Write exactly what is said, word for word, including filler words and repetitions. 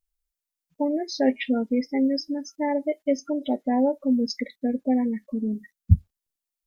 Unos ocho o diez años más tarde es contratado como escritor para la Corona.